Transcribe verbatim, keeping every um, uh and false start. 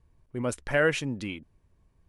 We must perish indeed.